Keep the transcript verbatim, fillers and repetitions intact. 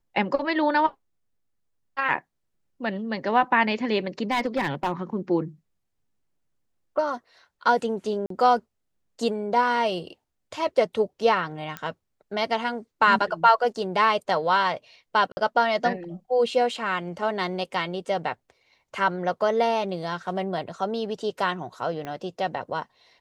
แอมก็ไม่รู้นะว่าเหมือนเหมือนกับว่าปลาในทะเลมันกินได้ทุกอย่างหรือเปล่าคะคุณปูนก็เอาจริงๆก็กินได้แทบจะทุกอย่างเลยนะครับแม้กระทั่งปลาอืมปลากระเป้าก็กินได้แต่ว่าปลาปลากระเป้าเนี่ยต้องเป็นเออผู้เชี่ยวชาญเท่านั้นในการที่จะแบบทำแล้วก็แล่เนื้อค่ะมันเหมือนเขามีวิธีการของเขาอยู่เนาะที่จะแบบว่า